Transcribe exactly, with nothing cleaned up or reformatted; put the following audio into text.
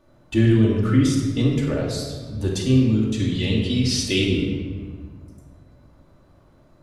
Due to increased interest, the team moved to Yankee Stadium.